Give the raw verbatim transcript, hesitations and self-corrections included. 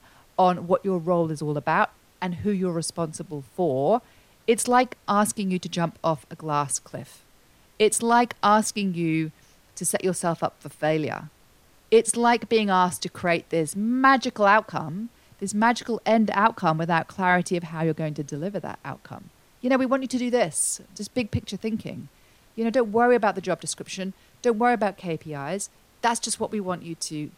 on what your role is all about and who you're responsible for, it's like asking you to jump off a glass cliff. It's like asking you to set yourself up for failure. It's like being asked to create this magical outcome, this magical end outcome without clarity of how you're going to deliver that outcome. You know, we want you to do this, just big picture thinking. You know, don't worry about the job description. Don't worry about K P Is. That's just what we want you to